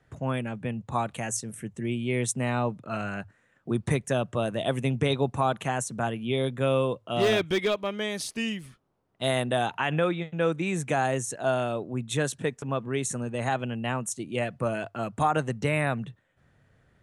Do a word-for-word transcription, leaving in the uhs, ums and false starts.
point. I've been podcasting for three years now. Uh, we picked up uh, the Everything Bagel podcast about a year ago. Uh, yeah, big up my man Steve. And uh, I know you know these guys. Uh, we just picked them up recently. They haven't announced it yet, but uh, Pot of the Damned